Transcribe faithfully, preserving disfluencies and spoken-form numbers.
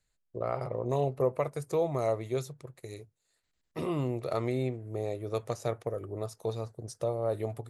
Claro, no, pero aparte estuvo maravilloso porque a mí me ayudó a pasar por algunas cosas cuando estaba yo un poquito